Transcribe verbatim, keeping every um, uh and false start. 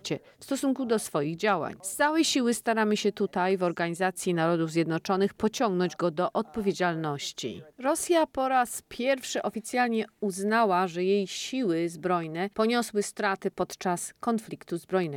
w stosunku do swoich działań. Z całej siły staramy się tutaj w Organizacji Narodów Zjednoczonych pociągnąć go do odpowiedzialności. Rosja po raz pierwszy oficjalnie uznała, że jej siły zbrojne poniosły straty podczas konfliktu zbrojnego.